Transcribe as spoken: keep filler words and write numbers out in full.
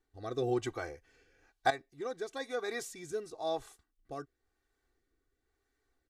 हमारा तो हो चुका है. And you know, just like you have various seasons of pod